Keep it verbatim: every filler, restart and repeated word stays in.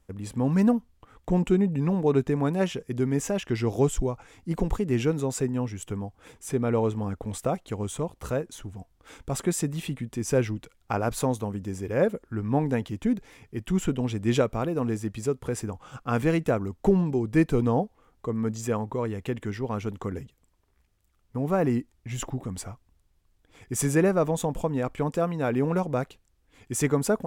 établissement. Mais non, compte tenu du nombre de témoignages et de messages que je reçois, y compris des jeunes enseignants justement, c'est malheureusement un constat qui ressort très souvent. Parce que ces difficultés s'ajoutent à l'absence d'envie des élèves, le manque d'inquiétude et tout ce dont j'ai déjà parlé dans les épisodes précédents. Un véritable combo détonnant, comme me disait encore il y a quelques jours un jeune collègue. Mais on va aller jusqu'où comme ça ? Et ces élèves avancent en première, puis en terminale, et ont leur bac. Et c'est comme ça qu'on